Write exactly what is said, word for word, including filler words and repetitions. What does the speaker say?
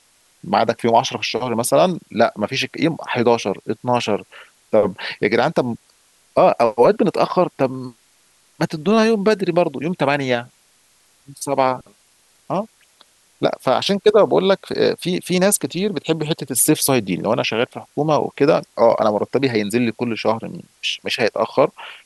ميعادك في يوم عشرة في الشهر مثلا، لا مفيش يوم حداشر اتناشر. طب يا جدعان، طب اه اوقات بنتاخر، طب ما تدونا يوم بدري برضو، يوم تمانية، يوم سبعة. اه لا، فعشان كده بقول لك آه، في في ناس كتير بتحب حته السيف سايد دي. لو انا شغال في حكومه وكده، اه انا مرتبي هينزل لي كل شهر، مش مش هيتاخر.